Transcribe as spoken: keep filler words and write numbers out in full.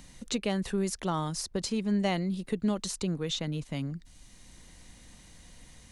looked again through his glass, but even then he could not distinguish anything.